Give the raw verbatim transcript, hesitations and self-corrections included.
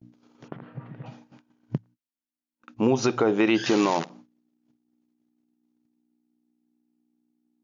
Музыка веретено.